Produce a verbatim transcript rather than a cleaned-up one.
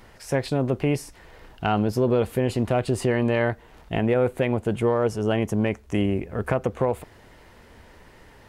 section of the piece. Um, there's a little bit of finishing touches here and there. And the other thing with the drawers is I need to make the, or cut the profile.